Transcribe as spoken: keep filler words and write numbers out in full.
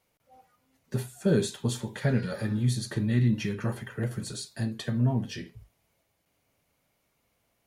The first was for Canada and uses Canadian geographic references and terminology.